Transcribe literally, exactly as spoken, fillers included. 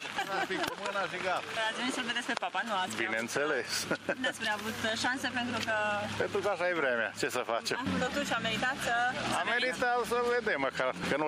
Mâna și gata. Ați venit să vedeți pe papa, nu ați Bineînțeles. Nu ați prea avut șanse pentru că... Pentru că așa e vremea, ce să facem? Totuși a meritat să... A meritat să vedem măcar, că nu